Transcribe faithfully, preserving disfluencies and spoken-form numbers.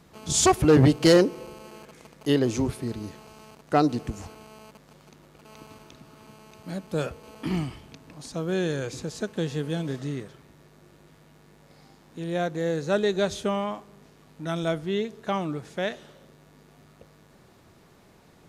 sauf les week-ends et les jours fériés. Qu'en dites-vous? Maître, vous savez, c'est ce que je viens de dire. Il y a des allégations dans la vie quand on le fait.